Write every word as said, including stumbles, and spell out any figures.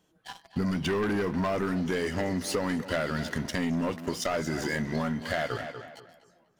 The majority of modern-day home sewing patterns contain multiple sizes in one pattern.